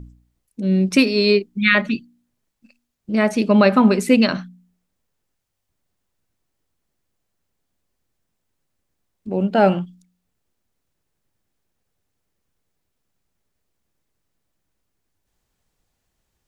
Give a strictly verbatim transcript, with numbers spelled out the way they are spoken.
Ừ, chị nhà chị nhà chị có mấy phòng vệ sinh ạ? Bốn tầng.